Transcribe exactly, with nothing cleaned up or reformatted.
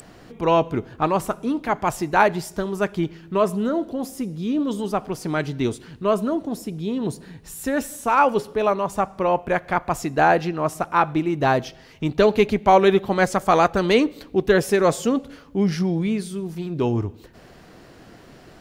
próprio, a nossa incapacidade, estamos aqui. Nós não conseguimos nos aproximar de Deus. Nós não conseguimos ser salvos pela nossa própria capacidade, nossa habilidade. Então, o que que Paulo ele começa a falar também? O terceiro assunto, o juízo vindouro.